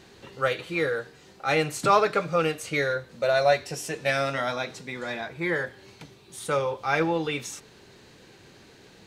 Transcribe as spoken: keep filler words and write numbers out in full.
right here. I install the components here, but I like to sit down or I like to be right out here. So I will leave